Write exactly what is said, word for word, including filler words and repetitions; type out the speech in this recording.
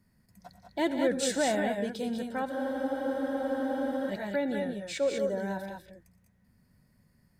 Edward Schreyer became the Provincial Premier shortly thereafter.